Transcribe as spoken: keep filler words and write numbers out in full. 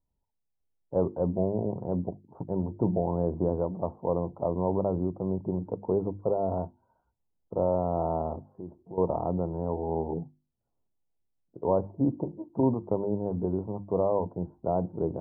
É, é bom, é bom, é muito bom, né, viajar para fora, no caso, no Brasil também tem muita coisa para para ser explorada, né? O, eu acho que tem de tudo também, né? Beleza natural, tem cidades legais.